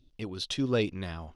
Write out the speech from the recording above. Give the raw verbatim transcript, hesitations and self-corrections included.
It was too late now.